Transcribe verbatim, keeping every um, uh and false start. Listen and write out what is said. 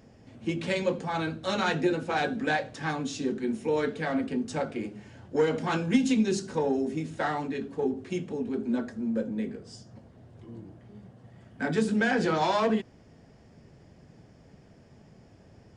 he came upon an unidentified black township in Floyd County, Kentucky, where upon reaching this cove, he found it, quote, peopled with nothing but niggers. Now just imagine all the